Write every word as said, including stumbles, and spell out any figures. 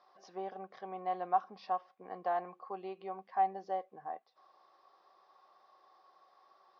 als wären kriminelle Machenschaften in deinem Kollegium keine Seltenheit.